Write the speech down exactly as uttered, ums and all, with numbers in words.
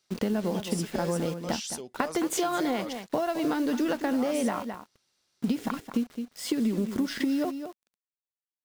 della voce di Fragoletta. Attenzione, ora vi mando giù la candela. Difatti si udì un fruscio